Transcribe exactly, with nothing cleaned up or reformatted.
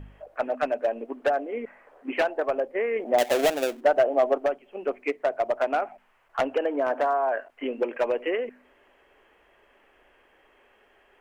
kana kana gaanni guddaani bishaan dabalatee nyaatawwan adda daa'ima barbaachisuun of keessaa qaba. Kanaaf hanqina nyaataa tiin wal qabatee